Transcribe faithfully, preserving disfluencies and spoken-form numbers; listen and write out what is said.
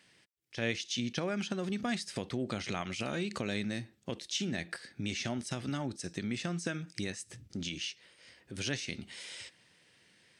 Cześć i czołem, szanowni państwo, tu Łukasz Lamża i kolejny odcinek Miesiąca w nauce. Tym miesiącem jest dziś wrzesień.